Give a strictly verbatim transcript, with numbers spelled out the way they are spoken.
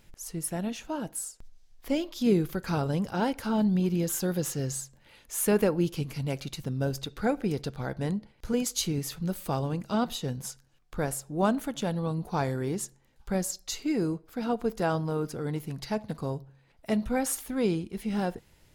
Susanna Schwartz. Thank you for calling Icon Media Services. So that we can connect you to the most appropriate department, please choose from the following options. Press one for general inquiries, press two for help with downloads or anything technical, and press three if you have